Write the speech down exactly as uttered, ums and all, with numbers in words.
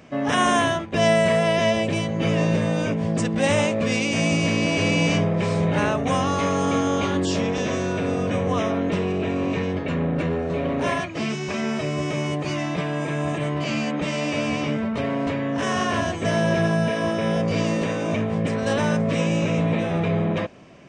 I'm begging you to beg me. I want you to want me. I need you to need me. I love you to love me.